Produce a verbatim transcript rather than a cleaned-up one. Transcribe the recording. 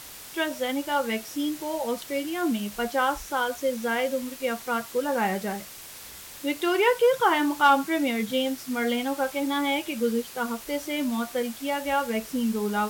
AstraZeneca vaccine को Australia में पचास साल से ज़ायद उम्र के अफराद को लगाया जाए। विक्टोरिया के कायम मकाम प्रीमियर जेम्स मरलेनो का कहना है कि गुज़िश्ता हफ्ते से मुअत्तल किया गया वैक्सीन रोल आउट